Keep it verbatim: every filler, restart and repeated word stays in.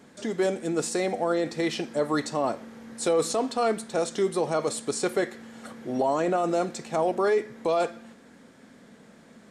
Tube in in the same orientation every time. So sometimes test tubes will have a specific line on them to calibrate, but